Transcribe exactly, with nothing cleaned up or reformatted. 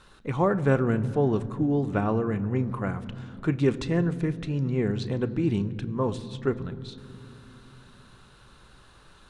A hard veteran full of cool valor and ringcraft could give ten or fifteen years and a beating to most striplings.